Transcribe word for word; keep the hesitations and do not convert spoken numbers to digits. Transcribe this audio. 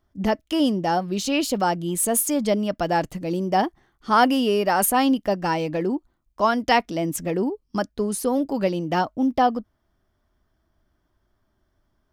ಧಕ್ಕೆಯಿಂದ ವಿಶೇಷವಾಗಿ ಸಸ್ಯಜನ್ಯ ಪದಾರ್ಥಗಳಿಂದ, ಹಾಗೆಯೇ ರಾಸಾಯನಿಕ ಗಾಯಗಳು, ಕಾಂಟ್ಯಾಕ್ಟ್ ಲೆನ್ಸ್‌ಗಳು ಮತ್ತು ಸೋಂಕುಗಳಿಂದ ಉಂಟಾಗುತ್ತದೆ.